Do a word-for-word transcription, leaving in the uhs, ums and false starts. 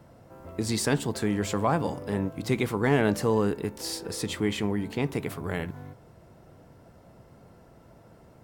is essential to your survival, and you take it for granted until it's a situation where you can't take it for granted.